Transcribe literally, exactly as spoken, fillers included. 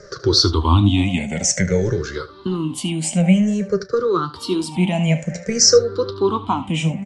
posedovanje jedrskega orožja. Lunci v Sloveniji podprl akcijo zbiranja podpisov v podporo papežu.